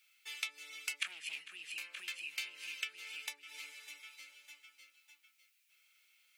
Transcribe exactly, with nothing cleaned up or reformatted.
Preview, preview, preview, preview, preview, preview.